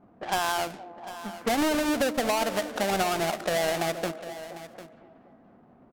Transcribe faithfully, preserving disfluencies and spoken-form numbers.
Uh, generally, there's a lot of it going on out there, and I think